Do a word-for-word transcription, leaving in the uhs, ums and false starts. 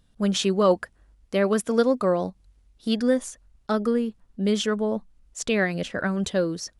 When she woke, there was the little girl, heedless, ugly, miserable, staring at her own toes.